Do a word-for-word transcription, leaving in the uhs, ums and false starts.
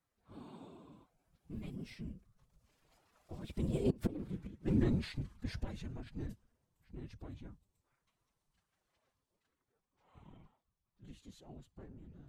Menschen. Oh, ich bin hier irgendwo im Gebiet mit Menschen. Wir speichern mal schnell. Schnell speichern. Licht ist aus bei mir, ne?